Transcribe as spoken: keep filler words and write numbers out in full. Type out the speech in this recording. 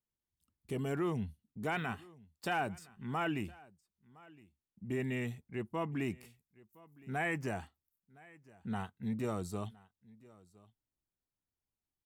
Cameroon, Ghana, Chad, Mali, Benin Republic, Niger na ndị ọzọ.